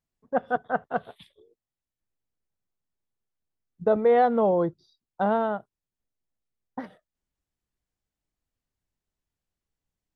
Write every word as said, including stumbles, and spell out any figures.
Da meia-noite. Ah,